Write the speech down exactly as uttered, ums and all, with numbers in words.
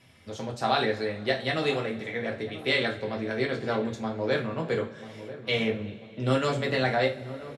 no somos chavales, eh, ya, ya no digo la inteligencia artificial y las automatizaciones, que es algo mucho más moderno, ¿no? Pero eh, no nos mete en la cabeza.